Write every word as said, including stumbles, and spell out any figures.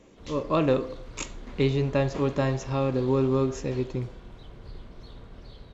oh, all the ancient times old times how the world works everything